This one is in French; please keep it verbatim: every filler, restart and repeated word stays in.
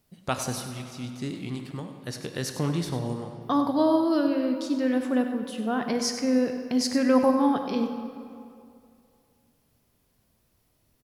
Par sa subjectivité uniquement? Est-ce que, est-ce qu'on lit son roman? En gros, euh, qui de l'œuf ou la poule, tu vois? Est-ce que, est-ce que le roman est